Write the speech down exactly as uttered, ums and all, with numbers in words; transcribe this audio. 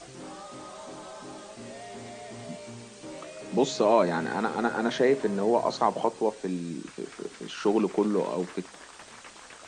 بص اه يعني انا انا انا شايف ان هو اصعب خطوه في ال- في في- في الشغل كله او في